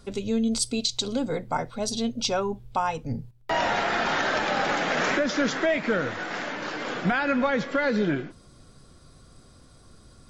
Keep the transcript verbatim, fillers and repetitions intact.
of the Union speech delivered by President Joe Biden. Mister Speaker, Madam Vice President,